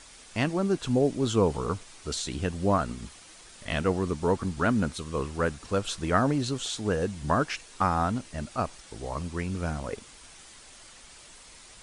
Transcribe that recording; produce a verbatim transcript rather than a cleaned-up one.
And when the tumult was over, the sea had won, and over the broken remnants of those red cliffs the armies of Slid marched on and up the long green valley.